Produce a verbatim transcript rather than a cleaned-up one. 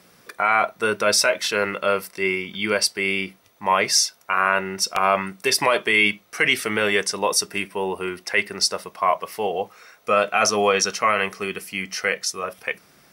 at the dissection of the U S B mice, and um, this might be pretty familiar to lots of people who've taken stuff apart before, but as always I try and include a few tricks that I've picked.